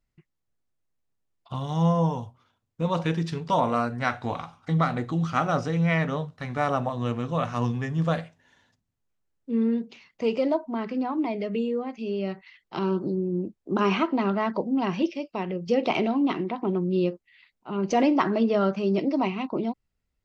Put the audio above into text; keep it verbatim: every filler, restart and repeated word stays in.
Ồ, nếu mà thế thì chứng tỏ là nhạc của anh bạn ấy cũng khá là dễ nghe đúng không? Thành ra là mọi người mới gọi là hào hứng đến như vậy. Ừ, thì cái lúc mà cái nhóm này debut á, thì ờ, ừm, bài hát nào ra cũng là hit hết và được giới trẻ đón nhận rất là nồng nhiệt. Ờ, cho đến tận bây giờ thì những cái bài hát của nhóm